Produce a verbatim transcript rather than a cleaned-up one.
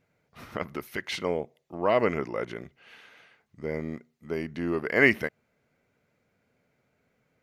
of the fictional Robin Hood legend than they do of anything